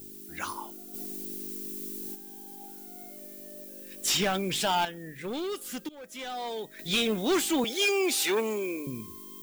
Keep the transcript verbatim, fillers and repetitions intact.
扰。江山如此多娇，引无数英雄